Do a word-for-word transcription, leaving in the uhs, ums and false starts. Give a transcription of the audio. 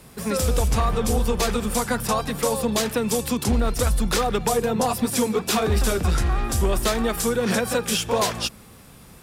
Nicht mit auf Tadellose, weil du, du verkackst hart die Flows und meinst dann so zu tun, als wärst du gerade bei der Mars-Mission beteiligt, Alter. Du hast ein Jahr für dein Headset gespart.